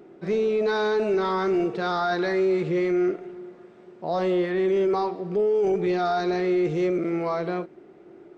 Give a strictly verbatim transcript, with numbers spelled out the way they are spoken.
الذين أنعمت عليهم غير المغضوب عليهم ولا